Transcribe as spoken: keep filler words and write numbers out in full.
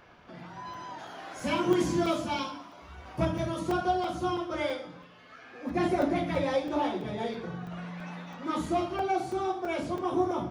Sean juiciosas, porque nosotros los hombres, usted se usted calladito ahí, calladito. Nosotros los hombres somos unos